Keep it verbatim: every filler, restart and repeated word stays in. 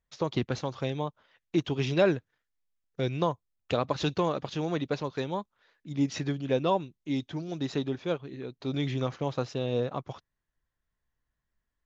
instant qu'il est passé entre les mains est original, euh, non. Car à partir du temps, à partir du moment où il est passé entre les mains, il est, c'est devenu la norme et tout le monde essaye de le faire, étant donné que j'ai une influence assez importante